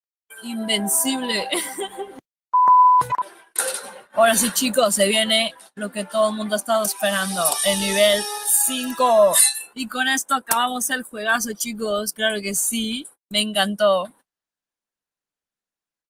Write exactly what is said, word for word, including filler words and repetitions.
Invencible. Ahora sí, chicos, se viene lo que todo el mundo ha estado esperando, el nivel cinco. Y con esto acabamos el juegazo, chicos. Claro que sí, me encantó.